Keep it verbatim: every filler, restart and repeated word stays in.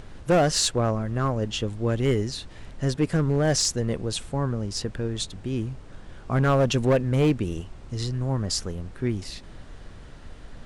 Thus, while our knowledge of what is has become less than it was formerly supposed to be, our knowledge of what may be is enormously increased.